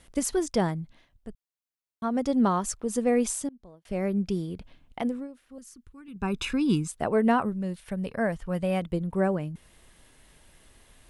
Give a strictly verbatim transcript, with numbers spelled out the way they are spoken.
This was done, but the Mohammedan mosque was a very simple affair indeed, and the roof was supported by trees that were not removed from the earth where they had been growing.